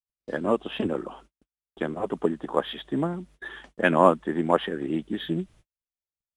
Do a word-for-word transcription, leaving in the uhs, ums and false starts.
εννοώ το σύνολο. Και εννοώ το πολιτικό σύστημα, εννοώ τη δημόσια διοίκηση,